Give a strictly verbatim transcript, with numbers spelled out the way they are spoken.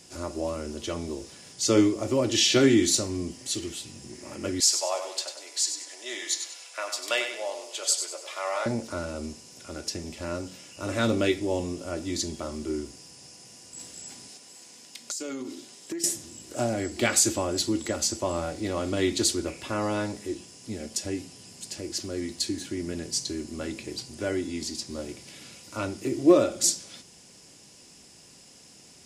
hardwire in the jungle. So I thought I'd just show you some sort of maybe survival techniques that you can use. How to make one just with a parang um, and a tin can, and how to make one uh, using bamboo. So this uh, gasifier, this wood gasifier, you know, I made just with a parang. It, you know, take, takes maybe two, three minutes to make it. It's very easy to make, and it works.